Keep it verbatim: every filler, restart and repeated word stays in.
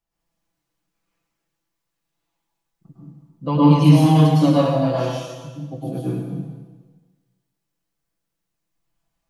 Donc, ils ont un petit avantage pour ceux.